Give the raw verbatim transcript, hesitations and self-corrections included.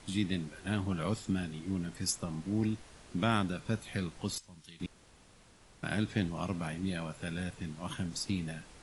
مسجد بناه العثمانيون في اسطنبول بعد فتح القسطنطينية ألف وأربعمائة وثلاث وخمسين